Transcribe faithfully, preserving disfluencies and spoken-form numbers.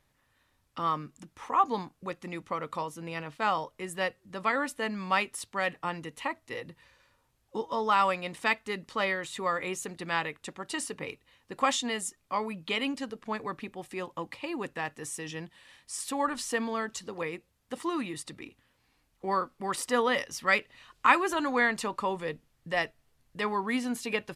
Um, the problem with the new protocols in the N F L is that the virus then might spread undetected, allowing infected players who are asymptomatic to participate. The question is, are we getting to the point where people feel okay with that decision, sort of similar to the way the flu used to be, or or still is, right? I was unaware until COVID that there were reasons to get the